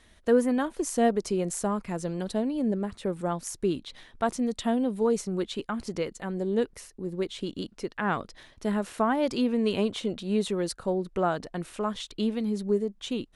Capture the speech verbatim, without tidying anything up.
There was enough acerbity and sarcasm not only in the matter of Ralph's speech, but in the tone of voice in which he uttered it and the looks with which he eked it out, to have fired even the ancient usurer's cold blood and flushed even his withered cheek.